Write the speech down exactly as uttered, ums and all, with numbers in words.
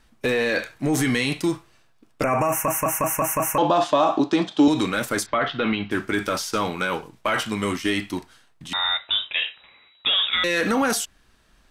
é, movimento para abafar, abafar o tempo todo, né? Faz parte da minha interpretação, né? Parte do meu jeito de... É, não é